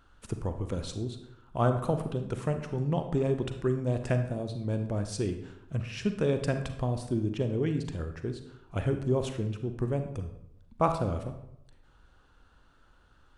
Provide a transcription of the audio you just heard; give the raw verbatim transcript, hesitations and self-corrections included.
of the proper vessels, I am confident the French will not be able to bring their ten thousand men by sea, and should they attempt to pass through the Genoese territories, I hope the Austrians will prevent them. But, however,